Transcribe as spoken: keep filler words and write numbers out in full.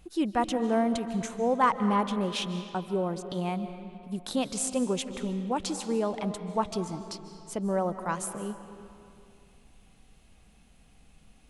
You'd better learn to control that imagination of yours, Anne. You can't distinguish between what is real and what isn't, said Marilla crossly.